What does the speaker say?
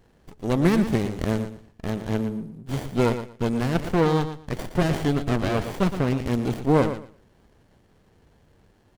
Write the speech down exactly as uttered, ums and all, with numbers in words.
lamenting and, and, and just the, the natural expression of our suffering in this world.